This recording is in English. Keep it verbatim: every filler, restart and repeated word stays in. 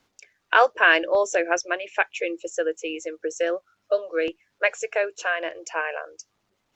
Alpine also has manufacturing facilities in Brazil, Hungary, Mexico, China and Thailand.